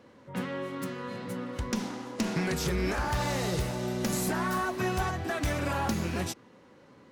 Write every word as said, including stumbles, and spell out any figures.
Начинай забывать номера.